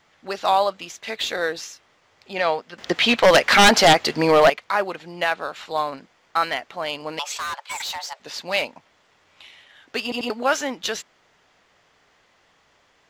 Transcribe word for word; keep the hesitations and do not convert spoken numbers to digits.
with all of these pictures, you know, the, the people that contacted me were like, I would have never flown on that plane when they saw the pictures of the swing. But you know, it wasn't just